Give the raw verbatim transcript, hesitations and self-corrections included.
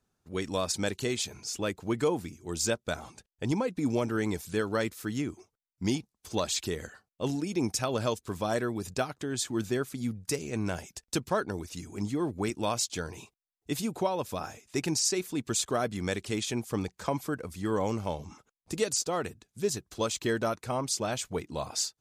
weight loss medications like Wegovy or Zepbound, and you might be wondering if they're right for you. Meet PlushCare, a leading telehealth provider with doctors who are there for you day and night to partner with you in your weight loss journey. If you qualify, they can safely prescribe you medication from the comfort of your own home. To get started, visit plushcare.com slash weight loss.